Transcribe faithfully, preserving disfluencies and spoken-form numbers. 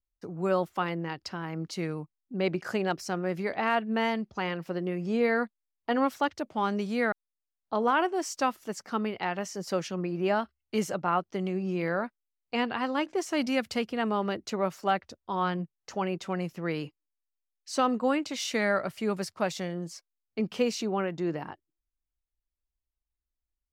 will find that time to maybe clean up some of your admin, plan for the new year, and reflect upon the year. A lot of the stuff that's coming at us in social media is about the new year. And I like this idea of taking a moment to reflect on twenty twenty-three. So I'm going to share a few of his questions in case you want to do that.